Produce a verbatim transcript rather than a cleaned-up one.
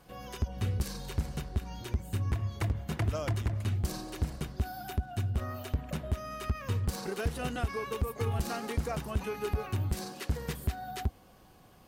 Logic. Prevention go go go go one time they got control.